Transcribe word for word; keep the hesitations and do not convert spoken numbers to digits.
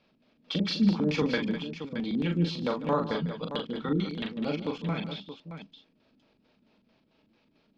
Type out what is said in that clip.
Gibson contributed to the University of Oregon with a degree in political science.